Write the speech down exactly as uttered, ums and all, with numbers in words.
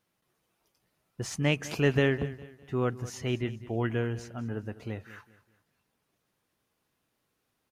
The snake slithered toward the shaded boulders under the cliff.